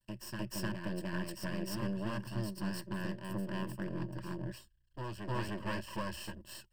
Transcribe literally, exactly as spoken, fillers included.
accepting God's grace and what has just meant for offering up the hours? Those are great questions.